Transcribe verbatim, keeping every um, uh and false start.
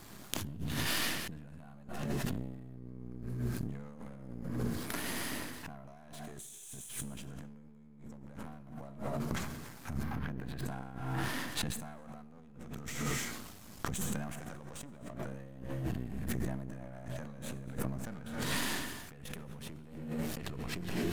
se está abordando y nosotros pues tenemos que hacer lo posible, aparte de efectivamente agradecerles y de reconocerles, pero es que lo posible es lo posible.